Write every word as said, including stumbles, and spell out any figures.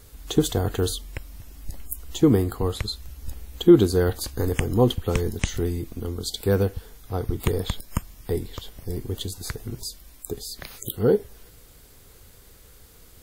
two starters, two main courses, two desserts, and if I multiply the three numbers together, I will get eight, eight which is the same as this. Alright?